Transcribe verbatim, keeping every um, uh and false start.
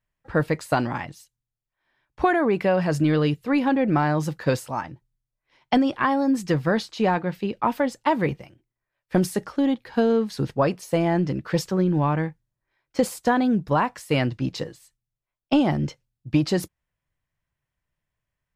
perfect sunrise. Puerto Rico has nearly three hundred miles of coastline, and the island's diverse geography offers everything from secluded coves with white sand and crystalline water to stunning black sand beaches and beaches